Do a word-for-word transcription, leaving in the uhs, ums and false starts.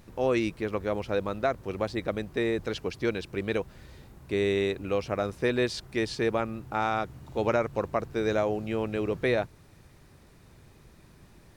Hoy, ¿qué es lo que vamos a demandar? Pues básicamente tres cuestiones. Primero, que los aranceles que se van a cobrar por parte de la Unión Europea